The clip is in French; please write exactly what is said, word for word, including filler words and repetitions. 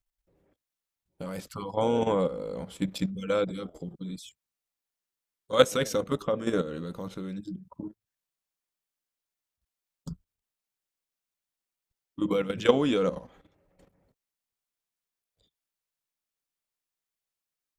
Un restaurant, euh, ensuite petite balade et hop, proposition. Ouais, c'est vrai que c'est un peu cramé euh, les vacances à Venise du coup. Oui, bah elle va dire oui alors.